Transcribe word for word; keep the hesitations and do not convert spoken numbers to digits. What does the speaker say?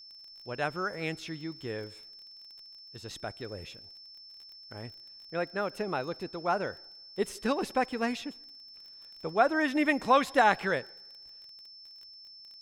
whatever answer you give is a speculation, right? You're like, no, Tim, I looked at the weather. It's still a speculation. The weather isn't even close to accurate.